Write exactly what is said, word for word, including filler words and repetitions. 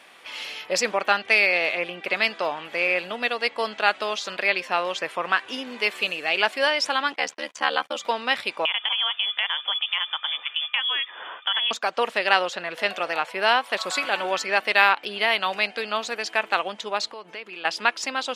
Es importante el incremento del número de contratos realizados de forma indefinida. Y la ciudad de Salamanca estrecha lazos con México. catorce grados en el centro de la ciudad. Eso sí, la nubosidad irá, irá en aumento y no se descarta algún chubasco débil. Las máximas